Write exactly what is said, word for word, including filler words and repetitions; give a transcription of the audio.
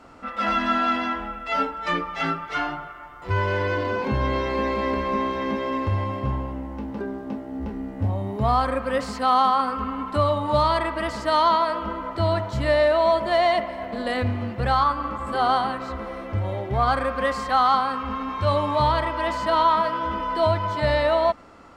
Arbre santo, arbre santo, cheo de lembranzas. O arbre santo, arbre santo, cheo